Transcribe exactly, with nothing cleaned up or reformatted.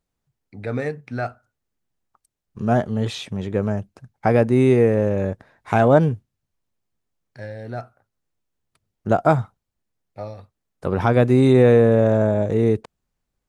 جماد لا. ما مش مش جماد. حاجة دي آه، حيوان؟ آه لا. لأ. اه. طب الحاجة دي آه، ايه؟